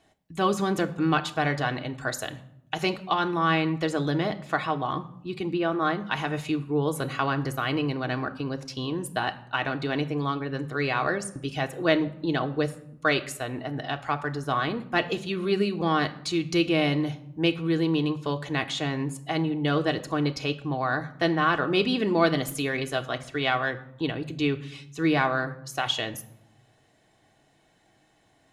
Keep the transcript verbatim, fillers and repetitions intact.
those ones are much better done in person. I think online, there's a limit for how long you can be online. I have a few rules on how I'm designing and when I'm working with teams that I don't do anything longer than three hours because when, you know, with breaks and, and a proper design. But if you really want to dig in, make really meaningful connections, and you know that it's going to take more than that, or maybe even more than a series of like three hour, you know, you could do three hour sessions.